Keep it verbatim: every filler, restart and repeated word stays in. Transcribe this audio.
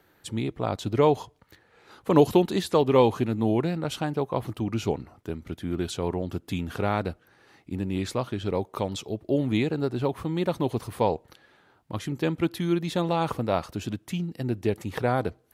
is meer plaatsen droog. Vanochtend is het al droog in het noorden en daar schijnt ook af en toe de zon. De temperatuur ligt zo rond de tien graden. In de neerslag is er ook kans op onweer en dat is ook vanmiddag nog het geval. Maximumtemperaturen die zijn laag vandaag, tussen de tien en de dertien graden.